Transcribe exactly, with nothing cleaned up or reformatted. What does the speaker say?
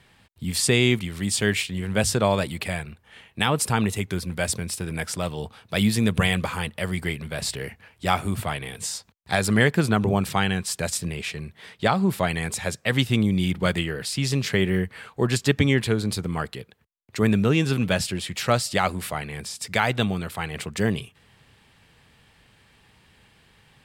You've saved, you've researched, and you've invested all that you can. Now it's time to take those investments to the next level by using the brand behind every great investor, Yahoo Finance. As America's number one finance destination, Yahoo Finance has everything you need, whether you're a seasoned trader or just dipping your toes into the market. Join the millions of investors who trust Yahoo Finance to guide them on their financial journey.